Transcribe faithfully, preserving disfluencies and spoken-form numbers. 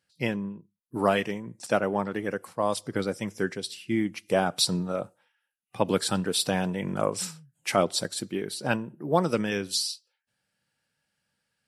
in writing that I wanted to get across, because I think they're just huge gaps in the public's understanding of child sex abuse. And one of them is